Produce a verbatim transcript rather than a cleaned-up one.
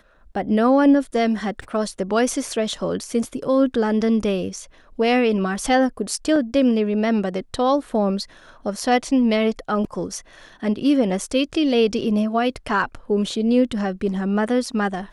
But no one of them had crossed the boys' threshold since the old London days, wherein Marcella could still dimly remember the tall forms of certain Merritt uncles, and even a stately lady in a white cap whom she knew to have been her mother's mother.